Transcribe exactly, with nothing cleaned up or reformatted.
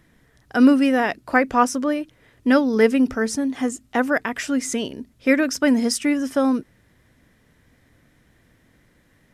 A movie that, quite possibly, no living person has ever actually seen. Here to explain the history of the film